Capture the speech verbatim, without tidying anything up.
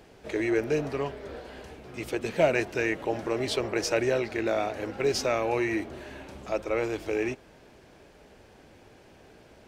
que viven dentro y festejar este compromiso empresarial que la empresa hoy, a través de Federico,